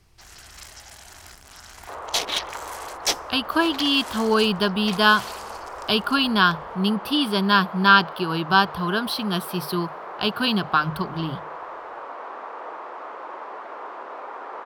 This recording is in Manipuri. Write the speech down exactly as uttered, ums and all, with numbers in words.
ꯑꯩꯈꯣꯏꯒꯤ ꯊꯧꯑꯣꯏꯗꯕꯤꯗ ꯑꯩꯈꯣꯏꯅ ꯅꯤꯡꯊꯤꯖꯅ ꯅꯥꯠꯀꯤ ꯑꯣꯏꯕ ꯊꯧꯔꯝꯁꯤꯡ ꯑꯁꯤꯁꯨ ꯑꯩꯈꯣꯏꯅ ꯄꯥꯡꯊꯣꯛꯂꯤ꯫